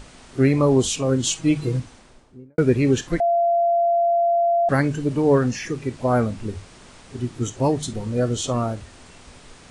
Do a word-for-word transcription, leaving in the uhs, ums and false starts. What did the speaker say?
Grima was slow in speaking. We know that he was quick. Sprang to the door and shook it violently, but it was bolted on the other side.